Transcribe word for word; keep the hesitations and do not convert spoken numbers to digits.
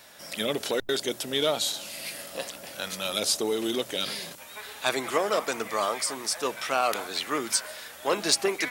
You know, the players get to meet us, and uh, that's the way we look at it. Having grown up in the Bronx and still proud of his roots, one distinctive